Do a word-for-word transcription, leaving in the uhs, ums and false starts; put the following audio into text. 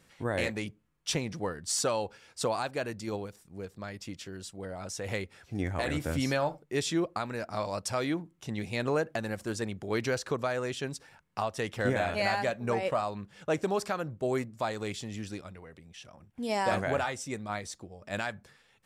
right. and they change words. So so I've got to deal with with my teachers where I'll say, hey, can you help any with female this? issue, I'm gonna I'll, I'll tell you, can you handle it? And then if there's any boy dress code violations, I'll take care yeah. of that. Yeah, and I've got no right. problem. Like the most common boy violation is usually underwear being shown. Yeah. That's okay. what I see in my school. And I've